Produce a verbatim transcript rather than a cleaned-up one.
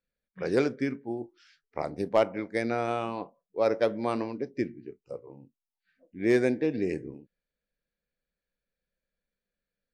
ప్రజల తీర్పు ప్రాంతీయ పార్టీలకైనా వారికి అభిమానం ఉంటే తీర్పు చెప్తారు, లేదంటే లేదు.